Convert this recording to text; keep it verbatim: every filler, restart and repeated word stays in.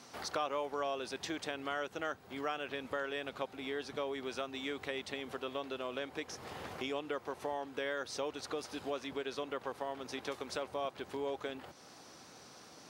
Scott Overall is a two ten marathoner. He ran it in Berlin a couple of years ago. He was on the U K team for the London Olympics. He underperformed there. So disgusted was he with his underperformance, he took himself off to Fukuoka.